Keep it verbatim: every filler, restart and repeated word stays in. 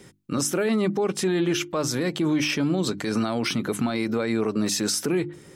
Настроение портили лишь позвякивающая музыка из наушников моей двоюродной сестры